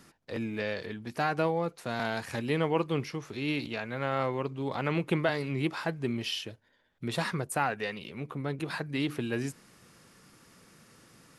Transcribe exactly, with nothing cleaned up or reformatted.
ال- البتاع دوت. فخلينا برضو نشوف ايه يعني. انا برضو انا ممكن بقى نجيب حد مش مش احمد سعد يعني. ممكن بقى نجيب حد ايه في اللذيذ.